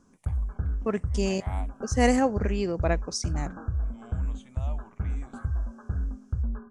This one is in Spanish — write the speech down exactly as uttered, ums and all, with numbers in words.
Porque, o sea, eres aburrido para cocinar. No, no soy nada aburrido.